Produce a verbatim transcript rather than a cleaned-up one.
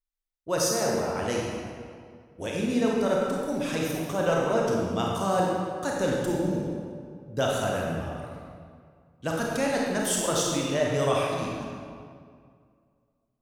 وساوى عليه: وإني لو تركتكم حيث قال الرجل ما قال قتلتموه دخل النار. لقد كانت نفس رسول الله رحيما.